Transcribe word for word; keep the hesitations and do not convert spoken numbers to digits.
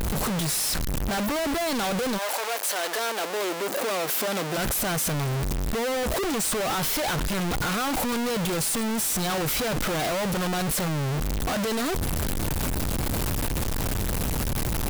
Kudus. Na brother na ode na wakobata Ghana boy boku a friend of Black Stars no. Wo Kudus so afi apem ahanko ne aduosun sia wo fi apra e wo bonomantam. Ode no